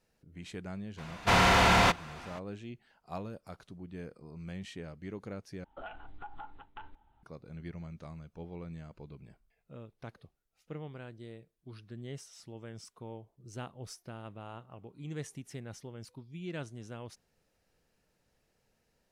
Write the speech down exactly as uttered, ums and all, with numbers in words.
vyššie dane, že na to nezáleží, ale ak tu bude menšia byrokracia, environmentálne povolenia a podobne. E, takto. V prvom rade už dnes Slovensko zaostáva, alebo investície na Slovensku výrazne zaostávajú